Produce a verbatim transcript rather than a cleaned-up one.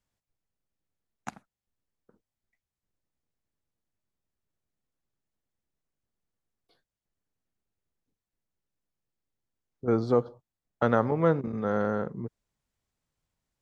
بالظبط. انا عموما